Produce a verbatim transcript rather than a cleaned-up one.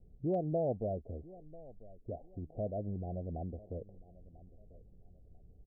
You are lawbreakers. Yes, he told every man of them underfoot.